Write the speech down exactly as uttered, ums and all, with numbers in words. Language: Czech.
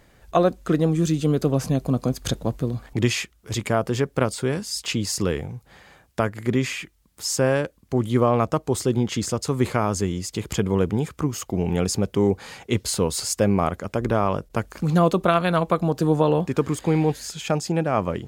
Ale klidně můžu říct, že mě to vlastně jako nakonec překvapilo. Když říkáte, že pracuje s čísly, tak když se podíval na ta poslední čísla, co vycházejí z těch předvolebních průzkumů, měli jsme tu Ipsos, Stemmark a tak dále, tak... Možná ho to právě naopak motivovalo. Tyto průzkumy moc šancí nedávají.